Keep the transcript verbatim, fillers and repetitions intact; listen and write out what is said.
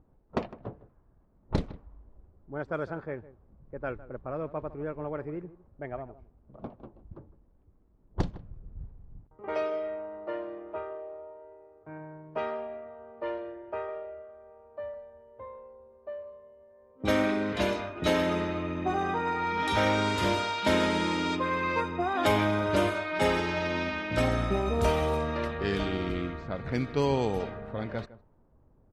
Buenas tardes, Ángel. ¿Qué tal? ¿Preparado para patrullar con la Guardia Civil? Venga, vamos. El sargento Fran Castillo